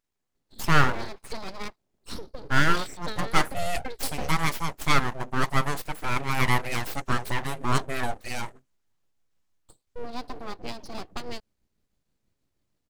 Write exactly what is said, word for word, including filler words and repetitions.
मुझे तो बहुत ही अच्छा लगता है। मैं